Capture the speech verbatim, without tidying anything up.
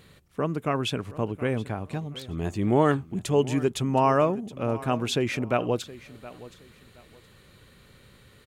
From the Carver Center for Public Radio, I'm Kyle Kellums. I'm Matthew Moore. We told you that tomorrow, a conversation about what's